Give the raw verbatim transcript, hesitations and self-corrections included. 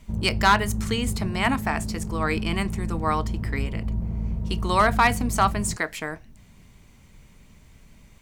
Yet God is pleased to manifest his glory in and through the world he created. He glorifies himself in Scripture